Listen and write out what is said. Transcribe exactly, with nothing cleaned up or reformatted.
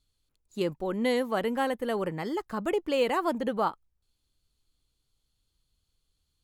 என் பொண்ணு வருங்காலத்துல ஒரு நல்ல கபடி பிளேயரா வந்துடுவா.